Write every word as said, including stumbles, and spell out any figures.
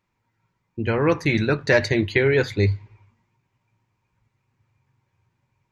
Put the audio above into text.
Dorothy looked at him curiously.